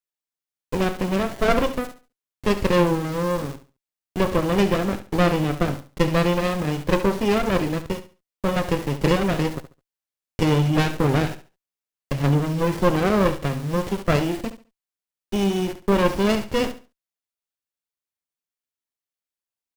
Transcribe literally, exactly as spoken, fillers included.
la primera fábrica se creó lo que uno le llama la harina pan, que es la harina de maíz precocida, la harina que, con la que se crea la arepa, que es la polar. Es algo muy sonado, está en muchos países, y por eso es que